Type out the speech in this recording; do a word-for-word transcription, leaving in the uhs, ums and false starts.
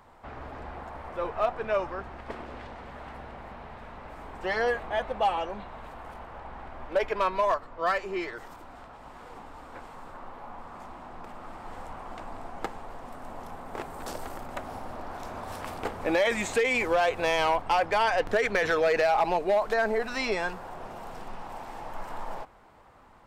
So up and over. There at the bottom. Making my mark right here. And as you see right now, I've got a tape measure laid out. I'm going to walk down here to the end.